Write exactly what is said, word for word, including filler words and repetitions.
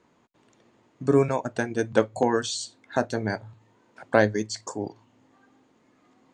Bruno attended the Cours Hattemer, a private school.